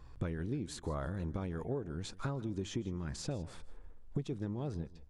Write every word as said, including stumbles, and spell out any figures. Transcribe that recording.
By your leave, Squire, and by your orders, I'll do the shooting myself. Which of them was it?